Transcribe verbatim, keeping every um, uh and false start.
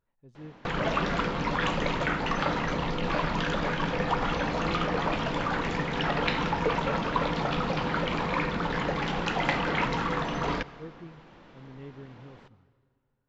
as if working on the neighboring hillside.